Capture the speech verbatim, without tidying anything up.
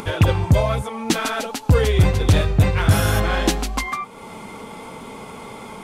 Tell them boys I'm not afraid to let the